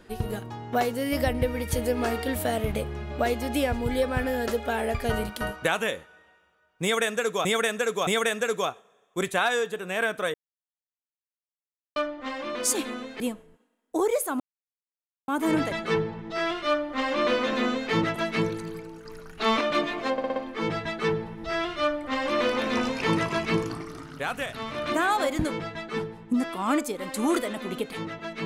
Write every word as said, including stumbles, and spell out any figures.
വൈദ്യുതി കണ്ടുപിടിച്ചത് Michael Faraday. വൈദ്യുതി അമൂല്യമാണ്, അത് പാഴാക്കാതിരിക്കുന്നു. നീ അവിടെ എന്തെടുക്കുക നീ അവിടെ എന്തെടുക്കുക നീ അവിടെ എന്തെടുക്കുക ഒരു ചായ ചോദിച്ചിട്ട് നേരം എത്ര? ഒരു സമാധാനം തന്നെ. വരുന്നു ഇന്ന് കാണിച്ചു തരാം, ചൂട് തന്നെ കുടിക്കട്ടെ.